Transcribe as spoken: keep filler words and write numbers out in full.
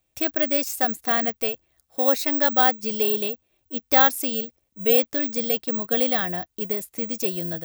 മധ്യപ്രദേശ് സംസ്ഥാനത്തെ ഹോഷംഗബാദ് ജില്ലയിലെ ഇറ്റാർസിയിൽ ബേതുൽ ജില്ലയ്ക്ക് മുകളിലാണ് ഇത് സ്ഥിതി ചെയ്യുന്നത്.